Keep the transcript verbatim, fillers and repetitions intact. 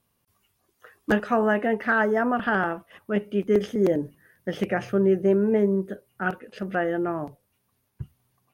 Mae'r coleg yn cau am yr haf wedi dydd Llun, felly gallwn ni ddim mynd â'r llyfrau yn ôl.